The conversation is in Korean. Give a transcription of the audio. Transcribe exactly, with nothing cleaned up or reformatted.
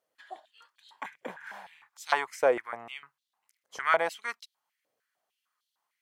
사육사이 번님, 주말에 소개팅